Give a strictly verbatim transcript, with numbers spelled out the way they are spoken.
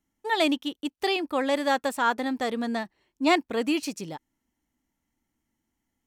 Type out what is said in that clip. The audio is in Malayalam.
നിങ്ങൾ എനിക്ക് ഇത്രയും കൊള്ളരുതാത്ത സാധനം തരുമെന്ന് ഞാൻ പ്രതീക്ഷിച്ചില്ല.